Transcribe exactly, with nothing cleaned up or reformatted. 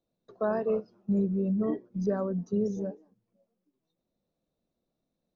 tware nibintu byawe byiza